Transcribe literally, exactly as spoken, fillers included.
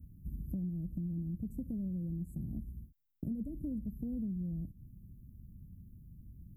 for American women, particularly in the South. In the decades before the war,